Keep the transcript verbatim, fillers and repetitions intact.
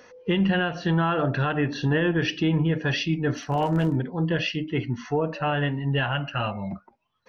International und traditionell bestehen hier verschiedene Formen mit unterschiedlichen Vorteilen in der Handhabung.